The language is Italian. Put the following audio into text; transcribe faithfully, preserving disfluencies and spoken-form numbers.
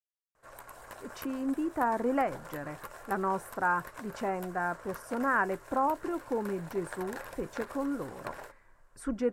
ci invita a rileggere la nostra vicenda personale proprio come Gesù fece con loro. Suggerisce